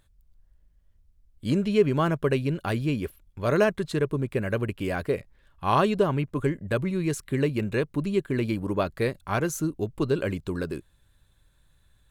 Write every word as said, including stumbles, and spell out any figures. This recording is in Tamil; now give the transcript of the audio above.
இந்திய விமானப்படையின் ஐஏஎஃப் வரலாற்றுச் சிறப்புமிக்க நடவடிக்கையாக ஆயுத அமைப்புகள் டபிள்யூஎஸ் கிளை என்ற புதிய கிளையை உருவாக்க அரசு ஒப்புதல் அளித்துள்ளது.